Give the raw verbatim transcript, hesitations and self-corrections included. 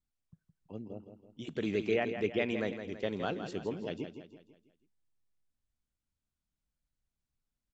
¿Y, pero ¿y de qué, de qué, anima, de qué animal se come allí?